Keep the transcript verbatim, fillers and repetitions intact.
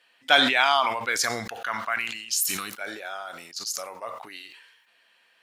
italiano, vabbè siamo un po' campanilisti noi italiani su sta roba qui,